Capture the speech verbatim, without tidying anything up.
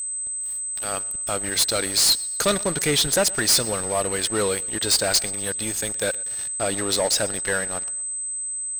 um, of your studies. Clinical implications, that's pretty similar in a lot of ways, really. You're just asking, you know, do you think that uh, your results have any bearing on